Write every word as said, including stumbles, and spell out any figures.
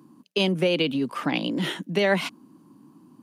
invaded Ukraine, there